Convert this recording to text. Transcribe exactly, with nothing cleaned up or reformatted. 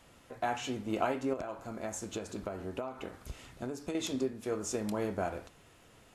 actually the ideal outcome as suggested by your doctor. Now, this patient didn't feel the same way about it.